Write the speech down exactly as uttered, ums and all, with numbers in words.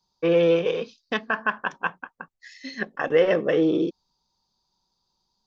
ए अरे भाई,